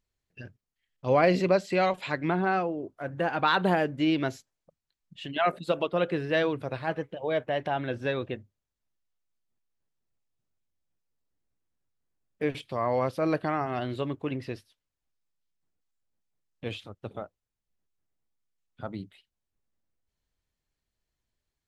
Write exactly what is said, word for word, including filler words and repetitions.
هو عايز بس يعرف حجمها وقدها ابعادها قد ايه مثلا، عشان يعرف يظبطها لك ازاي، والفتحات التهوية بتاعتها عاملة ازاي وكده. قشطة، هو هسألك انا على نظام الكولينج سيستم. قشطة، اتفقنا. حبيبي.